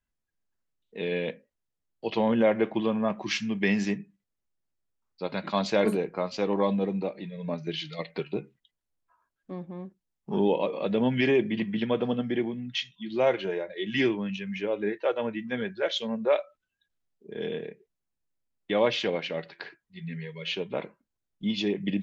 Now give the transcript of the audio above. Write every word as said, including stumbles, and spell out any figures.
E, otomobillerde kullanılan kurşunlu benzin zaten kanser de kanser oranlarını da inanılmaz derecede arttırdı. Hı hı. O adamın biri, bilim adamının biri bunun için yıllarca, yani elli yıl boyunca mücadele etti. Adamı dinlemediler. Sonunda e, yavaş yavaş artık dinlemeye başladılar. İyice bilim,